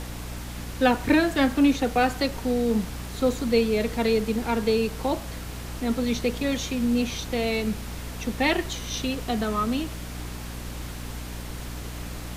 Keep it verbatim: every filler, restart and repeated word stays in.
La prânz mi-am pus niște paste cu sosul de ieri, care e din ardei copt. Mi-am pus niște kill și niște ciuperci și edamame.